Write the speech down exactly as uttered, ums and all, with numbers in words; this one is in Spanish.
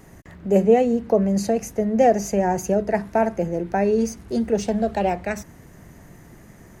Desde ahí comenzó a extenderse hacia otras partes del país, incluyendo Caracas.